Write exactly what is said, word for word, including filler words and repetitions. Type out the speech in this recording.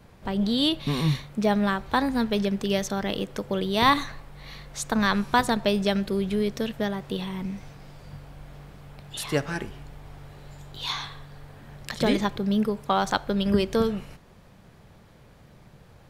pagi, mm-mm. jam delapan sampai jam tiga sore itu kuliah, setengah empat sampai jam tujuh itu latihan. Setiap ya. hari? Iya, kecuali Jadi? Sabtu Minggu. Kalau Sabtu Minggu itu